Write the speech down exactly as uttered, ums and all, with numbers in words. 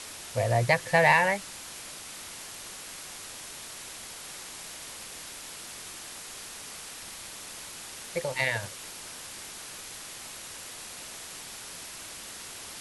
Vậy là chắc sáo đá đấy. Thế còn A à?